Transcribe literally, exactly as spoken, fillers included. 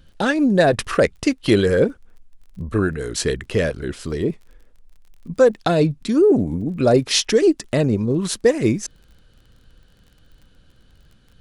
"I'm not particular," Bruno said carelessly, "but I do like straight animals best."